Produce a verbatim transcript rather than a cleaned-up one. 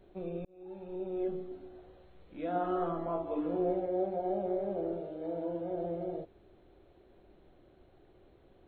يا مظلوم